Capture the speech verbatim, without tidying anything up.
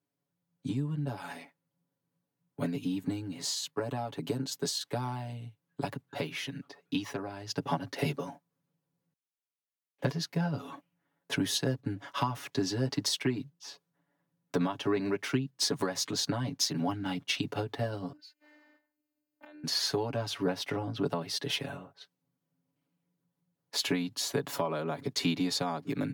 You and I, when the evening is spread out against the sky like a patient etherized upon a table. Let us go through certain half-deserted streets, the muttering retreats of restless nights in one-night cheap hotels, and sawdust restaurants with oyster shells. Streets that follow like a tedious argument